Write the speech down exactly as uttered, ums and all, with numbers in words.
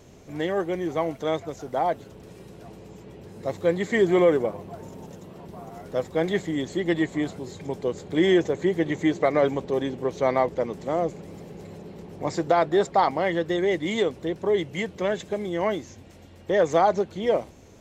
nem organizar um trânsito na cidade. Tá ficando difícil, viu, Lorival? Tá ficando difícil. Fica difícil para os motociclistas, fica difícil para nós motoristas profissionais que estão no trânsito. Uma cidade desse tamanho já deveria ter proibido trânsito de caminhões pesados aqui, ó.